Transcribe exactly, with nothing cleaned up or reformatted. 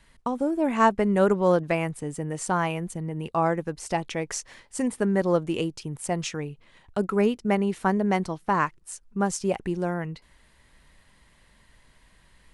Although there have been notable advances in the science and in the art of obstetrics since the middle of the eighteenth century, a great many fundamental facts must yet be learned.